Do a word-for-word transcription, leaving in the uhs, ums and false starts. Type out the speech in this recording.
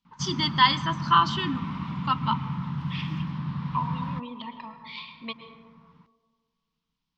Petit détail, ça sera chelou. Pourquoi pas? Oui, oui, d'accord. Mais